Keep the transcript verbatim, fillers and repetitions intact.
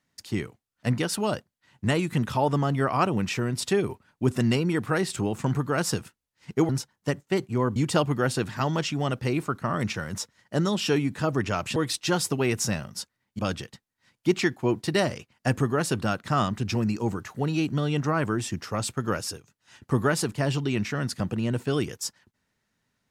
Q. And guess what? Now you can call them on your auto insurance too with the Name Your Price tool from Progressive. It ones that fit your. You tell Progressive how much you want to pay for car insurance, and they'll show you coverage options. Works just the way it sounds. Budget. Get your quote today at Progressive dot com to join the over twenty-eight million drivers who trust Progressive. Progressive Casualty Insurance Company and Affiliates.